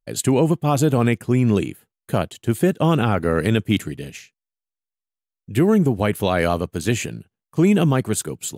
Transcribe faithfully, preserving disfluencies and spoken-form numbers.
as to oviposit on a clean leaf, cut to fit on agar in a petri dish. During the whitefly oviposition, clean a microscope slide.